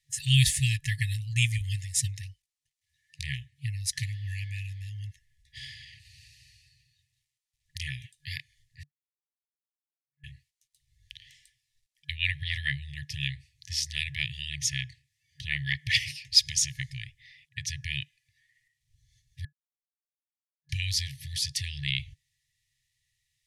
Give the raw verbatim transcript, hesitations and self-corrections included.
always feel like they're going to leave you wanting something. Yeah. You know, it's kind of where I'm at on that one. Yeah. I, I want to reiterate one more time. This is not about Hollingshead playing right back specifically. It's about supposed versatility